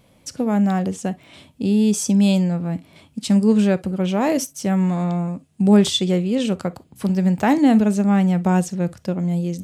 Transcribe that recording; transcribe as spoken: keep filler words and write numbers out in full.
анализа и семейного. И чем глубже я погружаюсь, тем больше я вижу, как фундаментальное образование, базовое, которое у меня есть,